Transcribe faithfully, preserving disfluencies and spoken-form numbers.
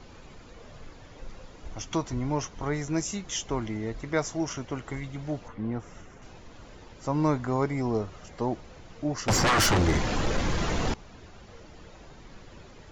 А что, ты не можешь произносить, что ли? Я тебя слушаю только в виде букв. Мне со мной говорила, что уши слышали.